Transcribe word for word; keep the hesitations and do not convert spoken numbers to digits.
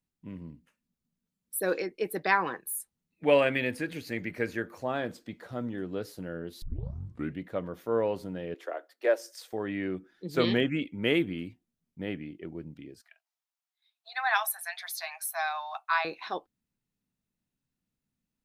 Mm-hmm. So it, it's a balance. Well, I mean, it's interesting because your clients become your listeners, they become referrals, and they attract guests for you. Mm-hmm. So maybe, maybe, maybe it wouldn't be as good. You know what else is interesting? So I help